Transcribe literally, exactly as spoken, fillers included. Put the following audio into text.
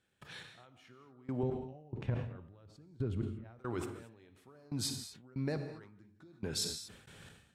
I'm sure we will all count our blessings as we gather with family and friends, remembering the goodness